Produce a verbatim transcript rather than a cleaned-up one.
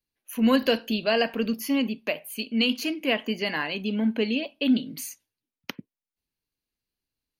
Fu molto attiva la produzione di pezzi nei centri artigianali di Montpellier e Nîmes.